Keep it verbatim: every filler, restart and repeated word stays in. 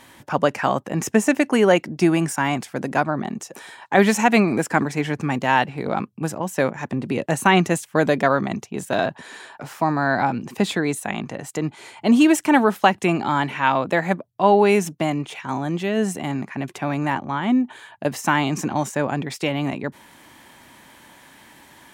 public health and specifically like doing science for the government. I was just having this conversation with my dad, who um, was also happened to be a scientist for the government. He's a, a former um, fisheries scientist. And, and he was kind of reflecting on how there have always been challenges in kind of towing that line of science and also understanding that you're